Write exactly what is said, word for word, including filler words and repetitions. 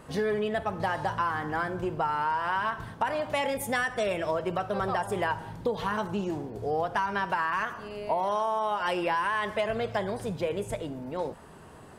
journey na pagdadaanan, di ba? Parang yung parents natin, o, di ba, tumanda sila to have you. O, tama ba? Yeah. O, ayan. Pero may tanong si Jenny sa inyo.